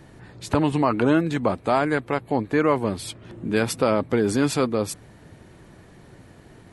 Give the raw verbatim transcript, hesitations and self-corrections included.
Estamos numa grande batalha para conter o avanço desta presença das